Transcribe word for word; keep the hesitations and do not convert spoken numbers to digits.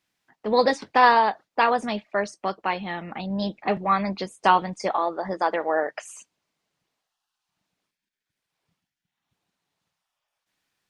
Well, this that that was my first book by him. I need I want to just delve into all of his other works.